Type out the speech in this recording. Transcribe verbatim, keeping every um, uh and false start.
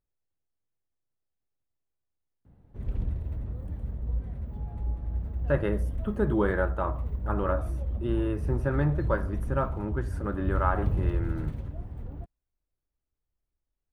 Sai che s- tutte e due in realtà. Allora, s- essenzialmente qua in Svizzera comunque ci sono degli orari che, mh,